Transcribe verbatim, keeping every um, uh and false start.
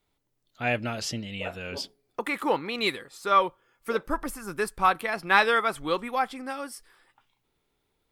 I have not seen any of those. Okay, cool. Me neither. So, for the purposes of this podcast, neither of us will be watching those.